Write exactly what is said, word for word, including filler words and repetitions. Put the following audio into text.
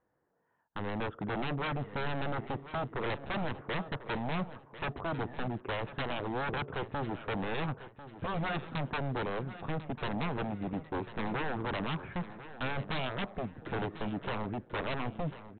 Lorsque de nombreux lycéens manifestaient pour la première fois certainement auprès des syndicats salariés, retraités ou chômeurs, plusieurs centaines d'élèves, principalement venus du lycée Senghor, ouvrent la marche à un pas rapide que les syndicats ont vite ralenti